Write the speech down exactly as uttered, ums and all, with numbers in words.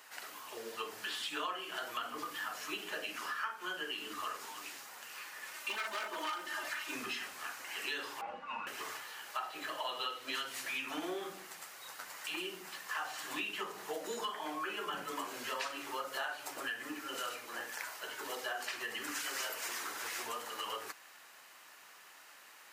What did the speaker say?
حقوق بسیاری از مردم رو تفویض کردی، تو حق نداری این کار بکنی. اینا باید واقعا تفهیم بشه. وقتی که آزاد میاد بیرون، این تفویض حقوق عامه مردم، اون جوانی که باید درس بکنه نمیتونه درس بکنه، وقتی که باید درس بکنه نمیتونه درس بکنه، وقتی که باید